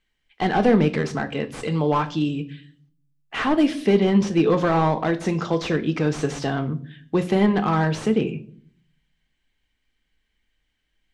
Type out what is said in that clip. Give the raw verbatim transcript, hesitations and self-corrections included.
and other makers markets in Milwaukee, how they fit into the overall arts and culture ecosystem within our city.